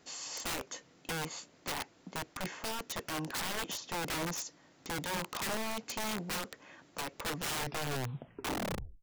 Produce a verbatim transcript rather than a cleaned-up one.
said is that they prefer to encourage students to do community work by providing